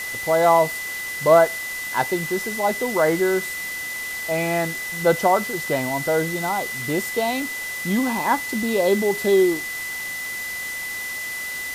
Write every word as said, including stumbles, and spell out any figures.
the playoffs. But I think this is like the Raiders and the Chargers game on Thursday night. This game, you have to be able to